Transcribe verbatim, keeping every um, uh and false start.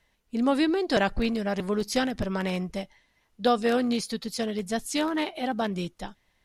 Il movimento era quindi una rivoluzione permanente, dove ogni istituzionalizzazione era bandita.